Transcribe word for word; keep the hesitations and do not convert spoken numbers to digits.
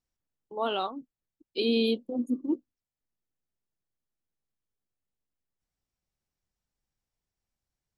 Voilà. Et toi, du coup?